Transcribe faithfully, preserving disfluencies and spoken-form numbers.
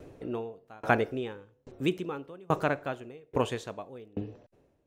no ta kanek niya. Viti man to ni wakarak kaso ne prosesa ba oin.